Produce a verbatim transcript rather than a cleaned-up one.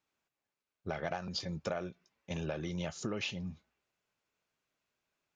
La Grand Central en la línea Flushing.